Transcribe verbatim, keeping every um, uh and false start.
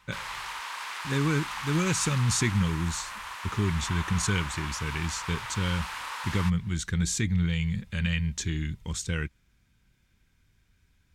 Uh, there were there were some signals, according to the Conservatives, that is, that uh, the government was kind of signalling an end to austerity.